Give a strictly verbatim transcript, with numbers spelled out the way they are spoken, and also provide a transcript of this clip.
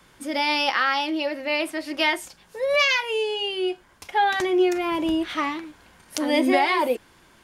Today I am here with a very special guest, Maddie! Come on in here, Maddie. Hi. So this I'm is Maddie.